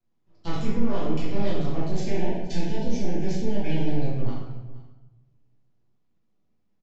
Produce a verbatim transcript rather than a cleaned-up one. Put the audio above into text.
Artikuluan Wikipedian topatuz gero, txertatu zuen testua behar den lekuan.